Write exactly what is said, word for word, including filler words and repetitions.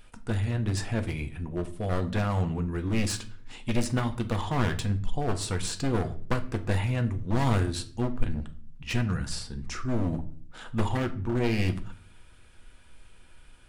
The hand is heavy and will fall down when released. It is not that the heart and pulse are still, but that the hand was open, generous, and true. The heart brave,